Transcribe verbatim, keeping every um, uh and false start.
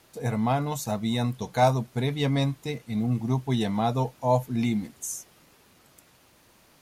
Los hermanos habían tocado previamente en un grupo llamado Off Limits.